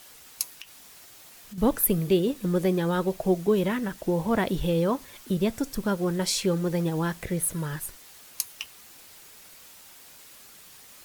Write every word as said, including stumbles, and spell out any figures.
Boxing Day nĩ mũthenya wa gũkũngũĩra na kuohora iheo iria tũtugagwo nacio mũthenya wa Christmas.